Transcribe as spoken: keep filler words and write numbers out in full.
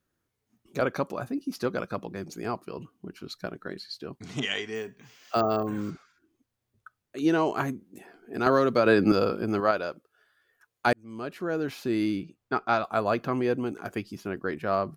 Got a couple. I think he still got a couple games in the outfield, which was kind of crazy still. Yeah, he did. Um, you know, I and I wrote about it in the in the write up. I'd much rather see. I, I like Tommy Edman. I think he's done a great job